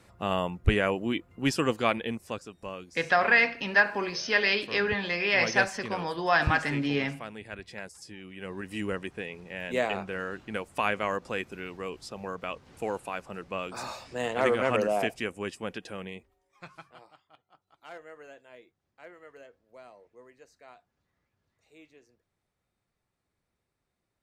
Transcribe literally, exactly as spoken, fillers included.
Um, but yeah, we we sort of got an influx of bugs. Eta horrek indar polizialei euren legea ezartzeko modua ematen die. Finally had a chance to, you know, review everything, and yeah. in their, you know, five-hour playthrough, wrote somewhere about four or five hundred bugs. Oh man, I, I think remember one hundred fifty that. Of which went to Tony. Oh, I remember that night. I remember that well, where we just got pages and